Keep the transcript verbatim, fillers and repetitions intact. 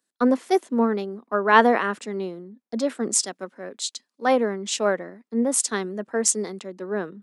On the fifth morning, or rather afternoon, a different step approached, lighter and shorter, and this time the person entered the room.